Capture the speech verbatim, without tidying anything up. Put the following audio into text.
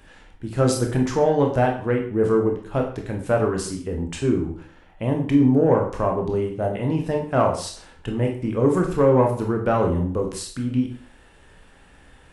because the control of that great river would cut the Confederacy in two, and do more, probably, than anything else to make the overthrow of the rebellion both speedy